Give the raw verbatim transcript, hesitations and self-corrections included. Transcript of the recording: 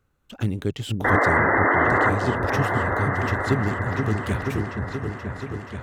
سُہ انہِ گٔٹِس کھوژان تِکیازِ بہٕ چھُس نہٕ ہٮ۪کان وُچھِتھ زِ مےٚ أنٛدۍ پٔکۍ کیٛاہ چھُ۔